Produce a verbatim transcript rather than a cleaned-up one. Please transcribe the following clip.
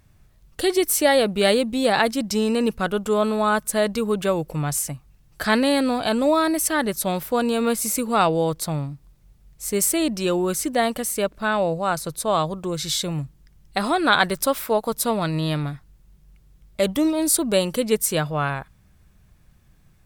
K G T A yɛ beaeɛ bi a agye din na nipa dodoɔ no ata di hɔ dwa wɔ Kumase. Kane no ɛno ara ne sɛ adetɔnfoɔ nneɛma sisi hɔ a wɔretɔn. Seesei deɛ wɔasi dan kɛseɛ paa wɔ hɔ a sotɔɔ ahodoɔ hyehyɛ mu. Ɛhɔ na adetɔfoɔ kɔtɔ wɔn nneɛma. Adum nso bɛn K G T A hɔ ara.